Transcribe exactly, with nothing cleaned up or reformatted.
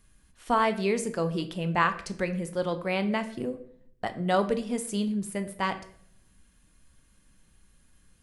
Five years ago he came back to bring his little grandnephew, but nobody has seen him since that.